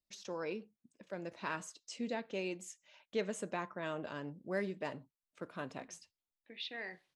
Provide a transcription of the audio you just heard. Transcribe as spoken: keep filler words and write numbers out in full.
story from the past two decades. Give us a background on where you've been for context. For sure.